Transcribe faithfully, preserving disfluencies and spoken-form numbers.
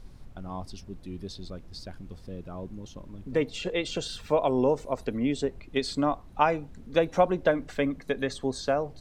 an artist would do this as like the second or third album or something like that? They ch- it's just for a love of the music. It's not. I. They probably don't think that this will sell.